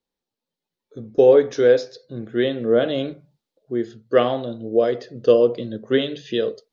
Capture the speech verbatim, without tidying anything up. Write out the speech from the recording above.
A boy dressed in green running with brown and white dog in a green field.